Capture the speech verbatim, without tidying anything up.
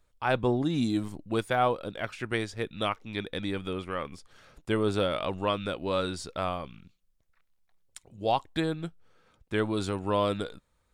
I believe, without an extra base hit knocking in any of those runs. There was a, a run that was um, walked in. There was a run